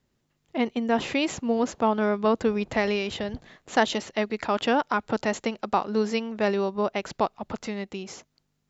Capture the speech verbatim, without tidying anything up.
and industries most vulnerable to retaliation such as agriculture are protesting about losing valuable export opportunities